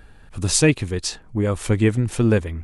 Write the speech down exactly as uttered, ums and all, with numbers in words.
For the sake of it, we are forgiven for living.